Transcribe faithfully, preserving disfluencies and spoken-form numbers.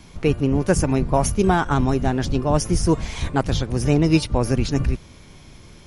Pet minuta sa mojim gostima, a moji današnji gosti su Nataša Gvozdenović, pozorišna kritičarka